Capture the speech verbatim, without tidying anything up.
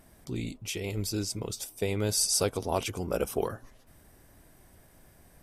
James's most famous psychological metaphor.